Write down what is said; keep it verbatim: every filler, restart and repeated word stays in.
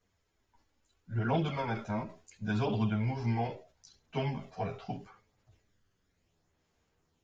Le lendemain matin, des ordres de mouvement tombent pour la troupe.